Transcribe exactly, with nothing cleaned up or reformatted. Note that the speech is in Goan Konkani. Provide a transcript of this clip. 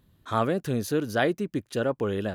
हांवें थंयसर जायतीं पिक्चरां पळयल्यांत.